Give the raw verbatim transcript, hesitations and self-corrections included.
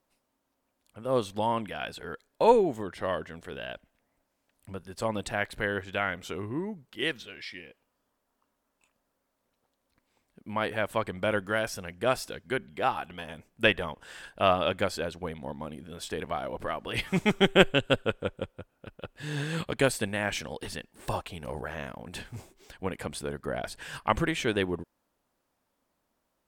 those lawn guys are overcharging for that. But it's on the taxpayer's dime, so who gives a shit? It might have fucking better grass than Augusta. Good God, man. They don't. Uh, Augusta has way more money than the state of Iowa, probably. Augusta National isn't fucking around when it comes to their grass. I'm pretty sure they would